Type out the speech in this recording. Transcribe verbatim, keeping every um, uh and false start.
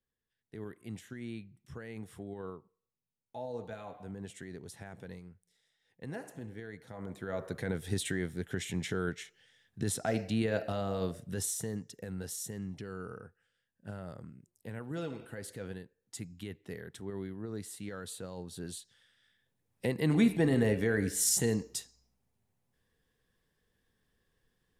They were intrigued, praying for, all about the ministry that was happening. And that's been very common throughout the kind of history of the Christian church, this idea of the sent and the sender. Um, and I really want Christ Covenant to get there, to where we really see ourselves as, and, and we've been in a very sent